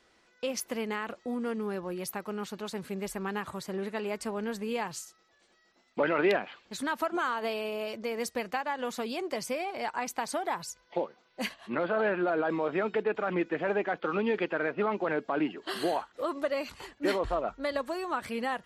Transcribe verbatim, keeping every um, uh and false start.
estrenar uno nuevo. Y está con nosotros en fin de semana José Luis Galiacho. Buenos días. Buenos días. Es una forma de, de despertar a los oyentes, ¿eh? A estas horas. Joder. No sabes la, la emoción que te transmite ser de Castronuño y que te reciban con el palillo. ¡Buah! Hombre, ¡qué gozada! Me lo puedo imaginar.